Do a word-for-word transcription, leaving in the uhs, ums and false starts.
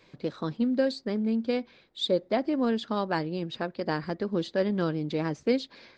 خواهیم داشت، ضمن اینکه شدت بارش‌ها برای امشب که در حد هشدار نارنجی هستش